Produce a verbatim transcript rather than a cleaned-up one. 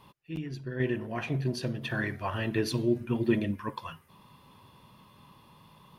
He is buried in Washington Cemetery behind his old building in Brooklyn.